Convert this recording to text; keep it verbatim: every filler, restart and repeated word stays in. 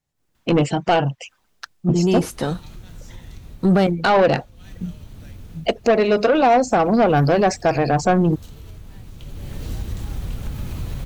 en esa parte. ¿Listo? Listo. Bueno, Ahora, eh, por el otro lado, estábamos hablando de las carreras administrativas.